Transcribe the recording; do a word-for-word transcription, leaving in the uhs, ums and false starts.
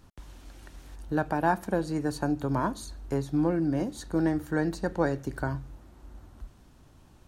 La paràfrasi de sant Tomàs és molt més que una influència poètica.